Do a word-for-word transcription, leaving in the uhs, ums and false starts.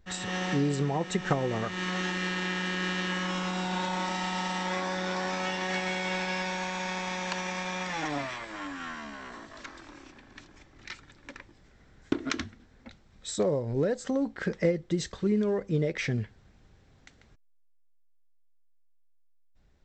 is multicolor. So let's look at this cleaner in action.